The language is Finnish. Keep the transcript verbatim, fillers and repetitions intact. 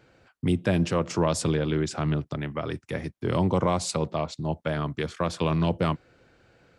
miten George Russell ja Lewis Hamiltonin välit kehittyy. Onko Russell taas nopeampi? Jos Russell on nopeampi,